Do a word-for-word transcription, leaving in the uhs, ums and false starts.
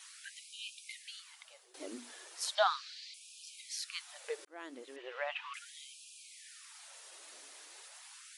but the heat Smee had given him stung, as if his skin had been branded with a red hot